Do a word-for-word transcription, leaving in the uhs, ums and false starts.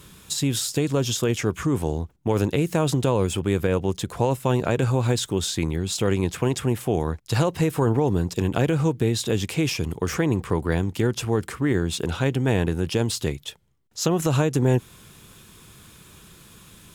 receives state legislature approval, more than eight thousand dollars will be available to qualifying Idaho high school seniors starting in twenty twenty-four to help pay for enrollment in an Idaho-based education or training program geared toward careers in high demand in the Gem State. Some of the high demand